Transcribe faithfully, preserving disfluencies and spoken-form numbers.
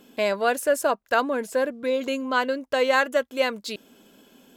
हें वर्स सोंपता म्हणसर बिल्डिंग बांदून तयार जातली आमची.